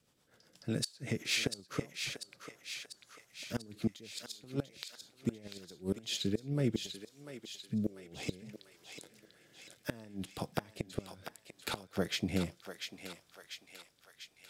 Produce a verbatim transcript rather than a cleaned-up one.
And let's hit show crop, and we can just select the area that we're interested in, maybe just wall here, and pop back into our color correction here.